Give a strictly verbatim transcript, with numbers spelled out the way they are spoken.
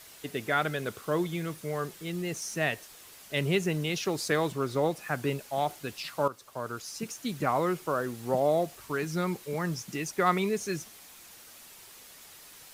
They got him in the pro uniform in this set, and his initial sales results have been off the charts, Carter. sixty dollars for a raw Prism orange disco. I mean, this is